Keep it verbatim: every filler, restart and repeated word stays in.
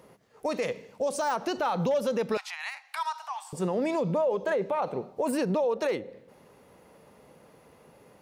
Uite, o să ai atâta doză de plăcere, cam atâta o să țină. Un minut, două, trei, patru, o zi, două, trei.